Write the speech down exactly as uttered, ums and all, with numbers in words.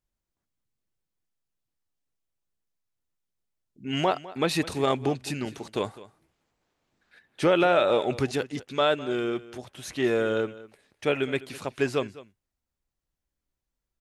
Moi, moi j'ai trouvé un bon petit nom pour toi. Tu vois, là, euh, on peut dire Hitman euh, pour tout ce qui est... euh, tu vois, le mec qui frappe les hommes.